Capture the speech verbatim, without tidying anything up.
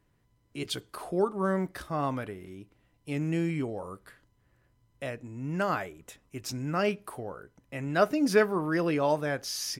It's a courtroom comedy in New York at night. It's night court. And nothing's ever really all that